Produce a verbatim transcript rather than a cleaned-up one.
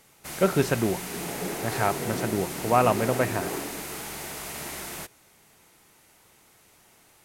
ก็คือสะดวกนะครับมันสะดวกเพราะว่าเราไม่ต้องไปหา